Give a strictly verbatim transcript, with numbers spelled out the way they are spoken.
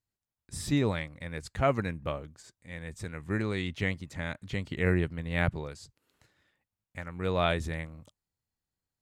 ceiling, and it's covered in bugs, and it's in a really janky ta- janky area of Minneapolis. And I'm realizing